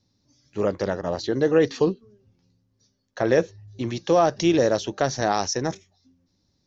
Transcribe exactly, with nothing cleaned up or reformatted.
Durante la grabación de Grateful, Khaled invitó a Tyler a su casa a cenar.